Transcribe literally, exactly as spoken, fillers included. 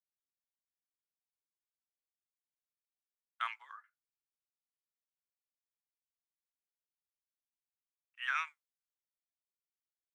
tambor, piano,